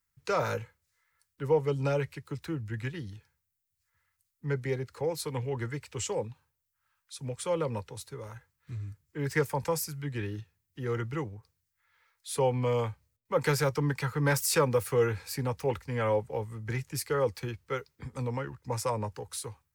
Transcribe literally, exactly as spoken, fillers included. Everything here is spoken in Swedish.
där, det var väl Närke kulturbryggeri med Berit Karlsson och H G Viktorsson som också har lämnat oss tyvärr. Mm. Det är ett helt fantastiskt bryggeri i Örebro som man kan säga att de är kanske mest kända för sina tolkningar av, av brittiska öltyper, men de har gjort massa annat också.